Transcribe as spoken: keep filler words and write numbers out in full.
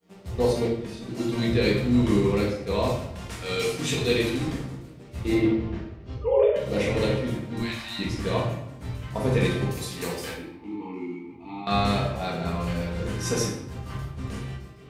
dans ce mode autoritaire et tout, euh, voilà, et cetera. Euh, coup sur tel et tout. Et la chambre d'accuse, du coup, et cetera. En fait, elle est trop conciliante. Ah, ah, bah, ouais, ça c'est.